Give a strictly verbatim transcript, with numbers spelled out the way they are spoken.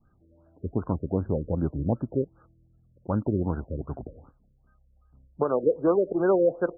Esto es consecuencia del cambio climático. ¿Cuánto debemos estar preocupados? Bueno, yo, yo primero voy a hacer